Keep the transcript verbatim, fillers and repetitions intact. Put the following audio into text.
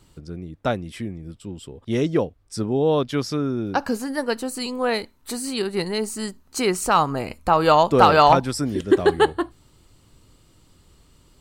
等着你带你去你的住所，也有，只不过就是啊，可是那个就是因为就是有点类似介绍没导游，导游他就是你的导游。